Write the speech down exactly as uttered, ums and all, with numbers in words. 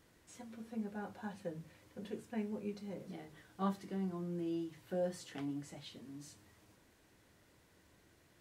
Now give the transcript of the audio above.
Simple thing about pattern. Do you want to explain what you did? Yeah. After going on the first training sessions,